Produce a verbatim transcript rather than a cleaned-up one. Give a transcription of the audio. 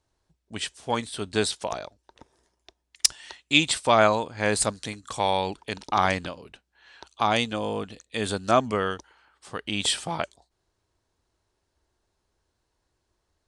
which points to this file. Each file has something called an inode. Inode is a number for each file.